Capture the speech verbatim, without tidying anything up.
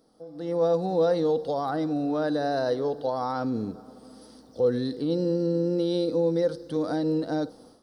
وهو يطعم ولا يطعم قل إني أمرت أن أكون